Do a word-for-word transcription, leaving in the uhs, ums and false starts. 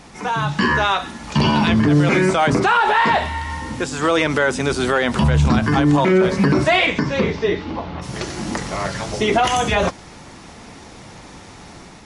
Stop, stop. I'm, I'm really sorry. Stop it! This is really embarrassing. This is very unprofessional. I, I apologize. Steve! Steve! Steve! Steve, how long have you had